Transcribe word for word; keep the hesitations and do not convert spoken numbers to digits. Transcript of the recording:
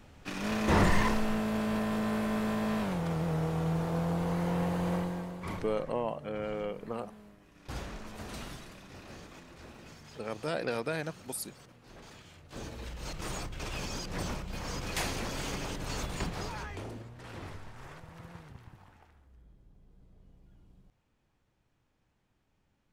اه الغ... الغردقة الغردقة هناك بصي.